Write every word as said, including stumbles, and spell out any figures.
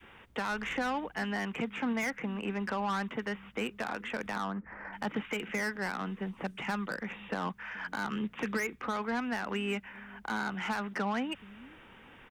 dog show, and then kids from there can even go on to the state dog show down at the state fairgrounds in September. So um, it's a great program that we um, have going.